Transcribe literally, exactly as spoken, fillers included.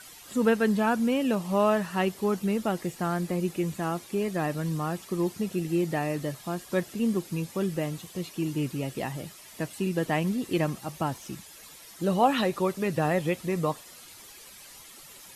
सूबे पंजाब में Lahore high court में पाकिस्तान तहरीक इंसाफ के रायबंद मार्च को रोकने के लिए दायर दरख्वास्त पर तीन रुकनी फुल बेंच तश्कील दे दिया गया है। तफसील बताएंगी इरम अब्बासी। लाहौर हाई कोर्ट में दायर रिट में